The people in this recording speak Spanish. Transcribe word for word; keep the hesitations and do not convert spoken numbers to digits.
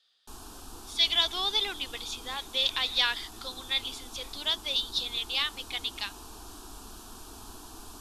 Se graduó de la Universidad de Ajah con una licenciatura de Ingeniería Mecánica.